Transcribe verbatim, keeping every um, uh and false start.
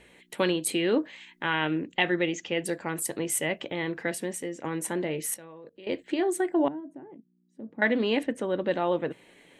twenty-two. Um, everybody's kids are constantly sick, and Christmas is on Sunday. So it feels like a wild time. So pardon me if it's a little bit all over the